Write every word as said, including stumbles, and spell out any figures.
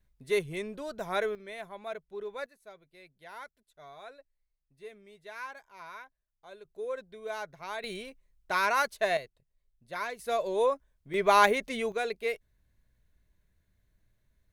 जे हिन्दू धर्ममे हमर पूर्वजसबके ज्ञात छल जे मिजार आ अल्कोर द्विआधारी तारा छथि जाहि सँ ओ विवाहित युगलके